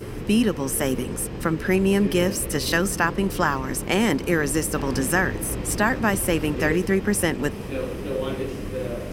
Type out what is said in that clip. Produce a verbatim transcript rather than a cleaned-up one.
Beatable savings, from premium gifts to show-stopping flowers and irresistible desserts. Start by saving thirty-three percent with